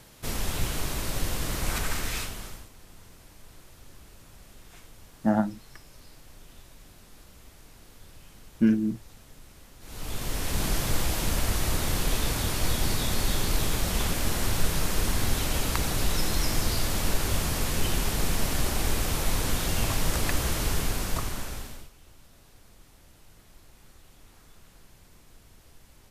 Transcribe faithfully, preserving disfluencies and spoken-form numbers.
हाँ। हम्म।